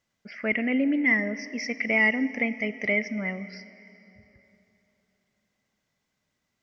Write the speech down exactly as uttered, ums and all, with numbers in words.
fueron eliminados y se crearon treinta y tres nuevos.